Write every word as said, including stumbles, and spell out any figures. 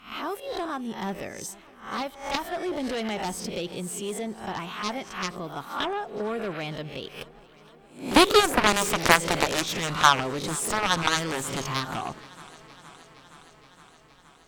How have you done on the others? I've definitely been doing my best to bake in season, but I haven't tackled the challah or the random bake. Vicky is the one who suggested the atrium challah, which is still on my list to tackle.